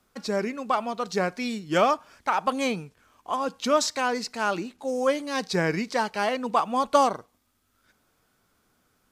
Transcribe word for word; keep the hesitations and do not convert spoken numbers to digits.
ngajari numpak motor jati, ya tak penging. Ojo sekali-sekali kowe ngajari cah kae numpak motor.